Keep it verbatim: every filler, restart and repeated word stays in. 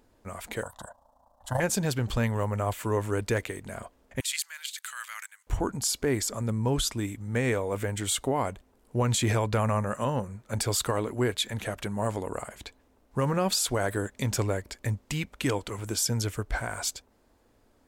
Romanov character. Johansson has been playing Romanov for over a decade now, and she's managed to carve out an important space on the mostly male Avengers squad, one she held down on her own until Scarlet Witch and Captain Marvel arrived. Romanov's swagger, intellect, and deep guilt over the sins of her past